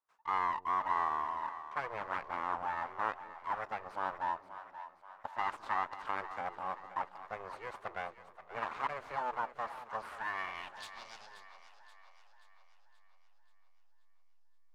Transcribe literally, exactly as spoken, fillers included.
Uh, and, uh, premium right now, uh, not everything's on the, the fast track timetable like things used to be. You know, how do you feel about this, this, uh,